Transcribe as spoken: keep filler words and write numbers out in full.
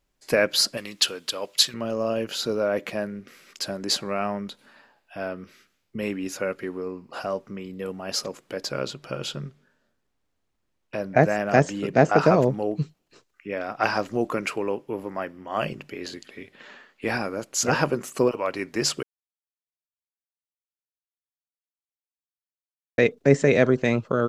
steps I need to adopt in my life so that I can turn this around. Um, maybe therapy will help me know myself better as a person, and That's then I'll that's be able. that's I the have goal. more. Yeah, I have more control o- over my mind, basically. Yeah, that's. I Yeah. haven't thought about it this way. They they say everything for a